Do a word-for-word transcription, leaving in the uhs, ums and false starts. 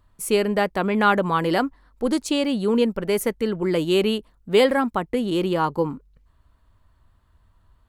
சேர்ந்த தமிழ்நாடு மாநிலம், புதுச்சேரி யூனியன் பிரதேசத்தில் உள்ள ஏரி வேல்ராம்பட்டு ஏரியாகும்.